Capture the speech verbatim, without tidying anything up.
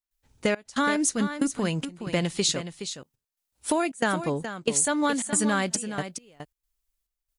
There are times when poo-pooing can be beneficial. For example, if someone has an idea